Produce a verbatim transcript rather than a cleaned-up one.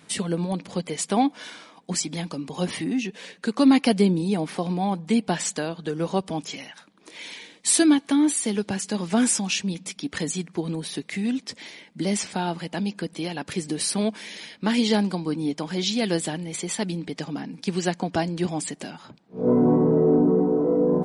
sur le monde protestant, aussi bien comme refuge que comme académie en formant des pasteurs de l'Europe entière. Ce matin, c'est le pasteur Vincent Schmitt qui préside pour nous ce culte. Blaise Favre est à mes côtés à la prise de son. Marie-Jeanne Gamboni est en régie à Lausanne et c'est Sabine Petermann qui vous accompagne durant cette heure.